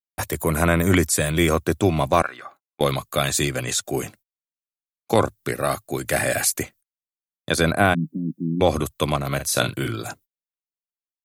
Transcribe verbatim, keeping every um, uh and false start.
Lähti, kun hänen ylitseen liihotti tumma varjo, voimakkain siiveniskuin. Korppi raakkui käheästi, ja sen ääni lohduttomana metsän yllä.